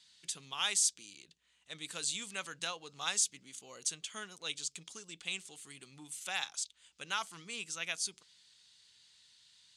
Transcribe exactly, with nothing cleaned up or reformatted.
to my speed, and because you've never dealt with my speed before, it's in turn like just completely painful for you to move fast, but not for me because I got super